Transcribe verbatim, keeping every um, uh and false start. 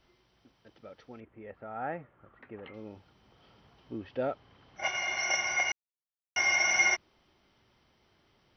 That's about twenty P S I. Let's give it a little boost up.